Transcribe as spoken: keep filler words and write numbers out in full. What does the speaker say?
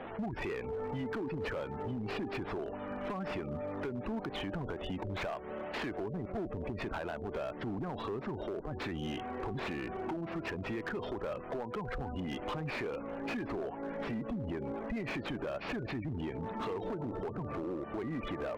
目前已购定成影视制作、发行等多个渠道的提供商，是国内部分电视台栏目的主要合作伙伴之一。同时，公司承接客户的广告创意、拍摄、制作及电影、电视剧的摄制运营和会务活动服务为一体的